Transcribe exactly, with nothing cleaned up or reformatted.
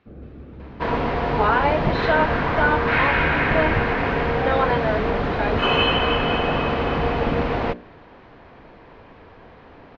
Why the shots stopped after no one I know has tried.